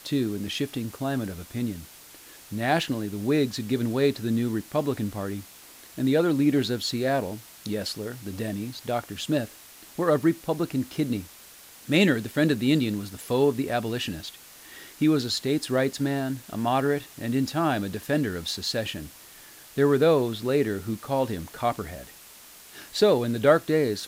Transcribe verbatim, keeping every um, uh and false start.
too, in the shifting climate of opinion. Nationally, the Whigs had given way to the new Republican Party, and the other leaders of Seattle, Yesler, the Denneys, Doctor Smith, were of Republican kidney. Maynard, the friend of the Indian, was the foe of the abolitionist. He was a states' rights man, a moderate, and in time a defender of secession. There were those, later, who called him Copperhead. So, in the dark days,